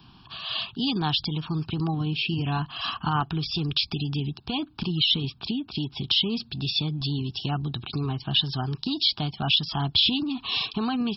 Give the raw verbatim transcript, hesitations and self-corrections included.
И наш телефон прямого эфира а, плюс семь четыре девять пять три шесть три тридцать шесть пятьдесят девять. Я буду принимать ваши звонки, читать ваши сообщения, и мы вместе